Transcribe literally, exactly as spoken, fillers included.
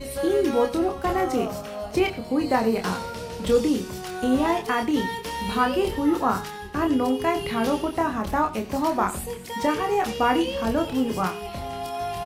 ᱤᱧ ᱵᱚᱛᱚᱨᱚᱜ ᱠᱟᱱᱟ ᱡᱮ ᱪᱮᱫ ᱦᱩᱭ ᱫᱟᱲᱮᱭᱟᱜᱼᱟ ᱡᱩᱫᱤ ᱮ ᱟᱭ ᱟᱹᱰᱤ ᱵᱷᱟᱜᱮ ᱦᱩᱭᱩᱜᱼᱟ ᱟᱨ ᱱᱚᱝᱠᱟᱭ ᱴᱷᱟᱲᱚ ᱜᱚᱴᱟ ᱦᱟᱛᱟᱣ ᱮᱛᱚᱦᱚᱵᱟ ᱡᱟᱦᱟᱸ ᱨᱮᱭᱟᱜ ᱵᱟᱹᱲᱤᱡ ᱦᱟᱞᱚᱛ ᱦᱩᱭᱩᱜᱼᱟ।